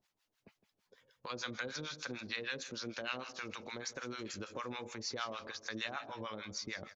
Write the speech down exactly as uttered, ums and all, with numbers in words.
Les empreses estrangeres presentaran els seus documents traduïts de forma oficial al castellà o valencià.